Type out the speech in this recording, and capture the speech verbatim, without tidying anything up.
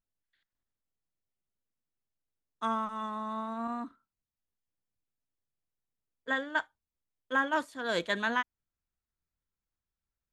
อ๋อแล้วเราแล้วเราเฉลยกันเมื่อไหร่